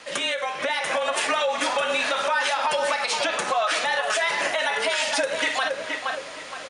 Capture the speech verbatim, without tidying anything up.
Yeah, I'm back on the flow. You gon' need to fire hose like a strip club. Matter of fact, and I came to get my, get my, get my